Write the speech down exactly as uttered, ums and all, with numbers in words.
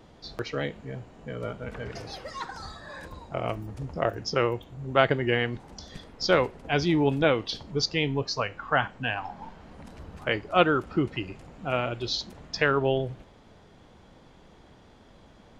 First, right? Yeah, yeah. That. that anyways. Um, all right, so back in the game. So as you will note, this game looks like crap now, like utter poopy, uh, just terrible.